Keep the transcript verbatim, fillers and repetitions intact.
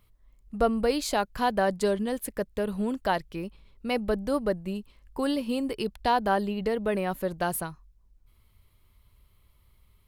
ਬੰਬਈ ਸ਼ਾਖਾ ਦਾ ਜਨਰਲ ਸਕੱਤਰ ਹੋਣ ਕਰਕੇ ਮੈਂ ਬਦੋਬਦੀ ਕੁਲ ਹਿੰਦ ਇਪਟਾ ਦਾ ਲੀਡਰ ਬਣਿਆ ਫਿਰਦਾ ਸਾਂ.